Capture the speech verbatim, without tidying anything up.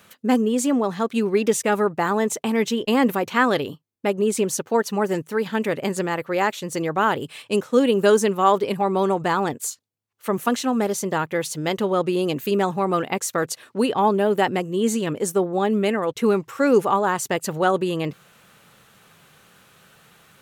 Magnesium will help you rediscover balance, energy, and vitality. Magnesium supports more than three hundred enzymatic reactions in your body, including those involved in hormonal balance. From functional medicine doctors to mental well-being and female hormone experts, we all know that magnesium is the one mineral to improve all aspects of well-being and